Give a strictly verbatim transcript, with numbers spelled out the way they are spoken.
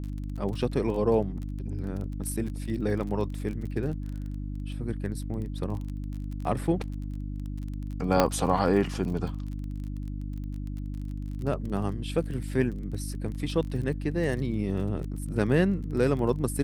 او شاطئ الغرام اللي مثلت فيه ليلى مراد، فيلم كده مش فاكر كان اسمه ايه بصراحة. عارفه؟ لا بصراحة ايه الفيلم ده؟ لا ما- مش فاكر الفيلم، بس كان في شط هناك كده يعني. آه، زمان ليلى مراد مثلت